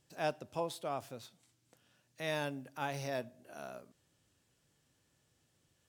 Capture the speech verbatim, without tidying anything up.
at the post office, and I had uh,